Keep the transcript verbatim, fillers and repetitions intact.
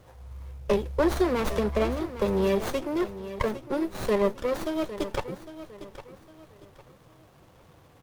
El uso más temprano tenía el signo con un solo trazo vertical.